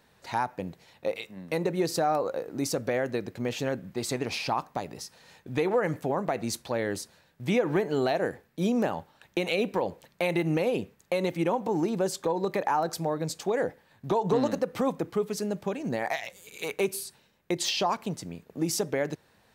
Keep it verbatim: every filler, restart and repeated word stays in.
happened. Mm. N W S L, Lisa Baird, the, the commissioner, they say they're shocked by this. They were informed by these players via written letter, email, in April and in May. And if you don't believe us, go look at Alex Morgan's Twitter. Go go mm. look at the proof. The proof is in the pudding there. It's, it's shocking to me. Lisa Baird...